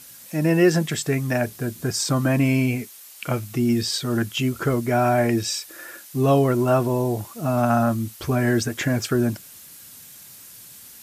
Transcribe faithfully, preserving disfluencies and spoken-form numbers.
And it is interesting that, that, that so many of these sort of JUCO guys, lower level um, players that transfer then